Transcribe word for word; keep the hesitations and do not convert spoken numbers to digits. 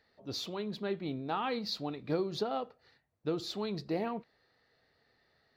The swings may be nice when it goes up. Those swings down